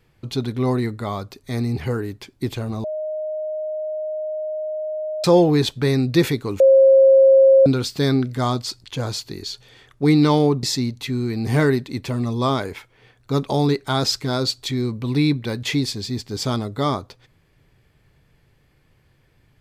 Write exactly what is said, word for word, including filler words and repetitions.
to the glory of God and inherit eternal life. It's always been difficult to understand God's justice. We know it's easy to inherit eternal life. God only asks us to believe that Jesus is the Son of God.